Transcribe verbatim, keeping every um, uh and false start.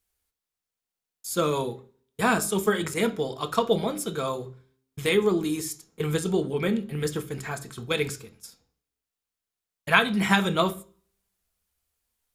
So, yeah, so for example, a couple months ago, they released Invisible Woman and Mister Fantastic's wedding skins. And I didn't have enough.